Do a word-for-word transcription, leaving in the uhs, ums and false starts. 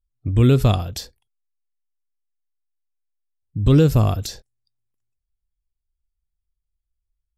Boulevard, Boulevard.